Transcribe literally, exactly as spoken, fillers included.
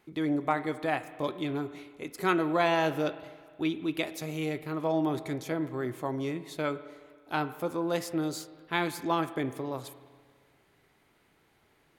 doing a Bag of Death, but you know, it's kind of rare that we, we get to hear kind of almost contemporary from you. So um, for the listeners, how's life been for the last